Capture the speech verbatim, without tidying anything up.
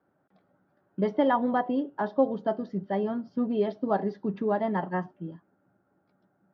Beste lagun bati asko gustatu zitzaion zubi estu arriskutsuaren argazkia.